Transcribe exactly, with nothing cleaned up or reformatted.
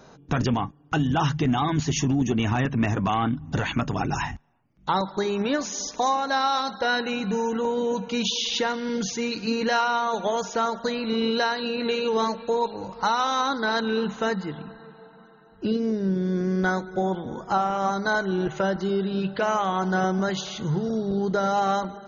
तर्जमा, अल्लाह के नाम से शुरू जो निहायत मेहरबान रहमत वाला है। अक़िमिस्सलात लिदुलूकिश्शम्सि इला ग़सक़िल लैलि व क़ुरआनल फ़ज्र इन्न क़ुरआनल फ़ज्रि कान मशहूदा।